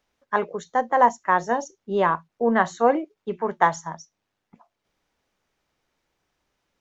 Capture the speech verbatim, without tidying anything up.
Al costat de les cases hi ha una soll i portasses.